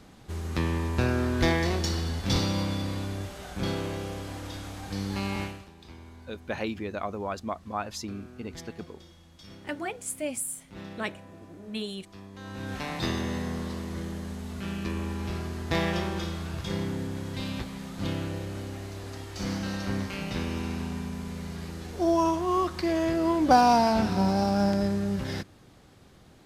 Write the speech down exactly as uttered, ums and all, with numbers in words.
of behaviour that otherwise might, might have seemed inexplicable. And when does this, like, need... Walking by